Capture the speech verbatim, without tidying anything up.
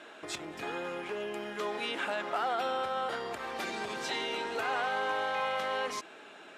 情的人容易害怕。